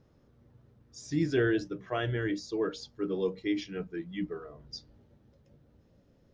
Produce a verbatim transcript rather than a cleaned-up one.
Caesar is the primary source for the location of the Eburones.